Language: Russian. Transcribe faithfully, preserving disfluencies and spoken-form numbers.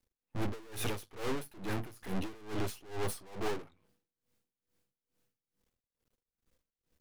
Не боясь расправы, студенты скандировали слово «свобода».